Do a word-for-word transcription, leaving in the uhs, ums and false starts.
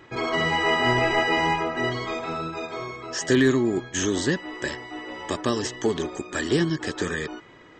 Столяру Джузеппе попалась под руку полено, которое